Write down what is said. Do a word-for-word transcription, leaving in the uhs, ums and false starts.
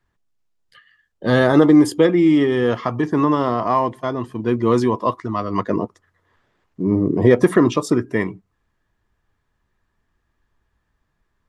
آه، انا بالنسبه لي آه، حبيت ان انا اقعد فعلا في بدايه جوازي واتاقلم على المكان اكتر. م، هي بتفرق من شخص للتاني.